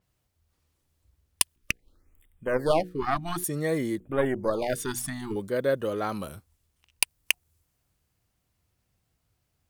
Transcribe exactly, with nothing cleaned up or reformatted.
Ɖevia ƒo abo si nye ʋi kple yibɔ la sesɛ̃e wòge ɖe ɖɔ la me.